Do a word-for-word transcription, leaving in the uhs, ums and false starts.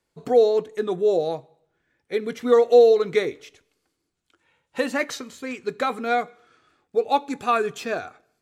abroad in the war in which we are all engaged. His Excellency the Governor will occupy the chair